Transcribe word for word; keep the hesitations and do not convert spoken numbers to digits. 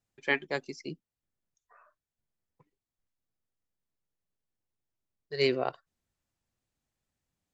Friend का किसी। अरे वाह।